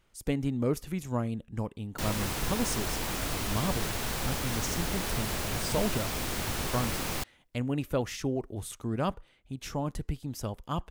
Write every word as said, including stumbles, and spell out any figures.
spending most of his reign not in glamorous palaces of marble, but in the simple tent of a soldier at the front. And when he fell short or screwed up, he tried to pick himself up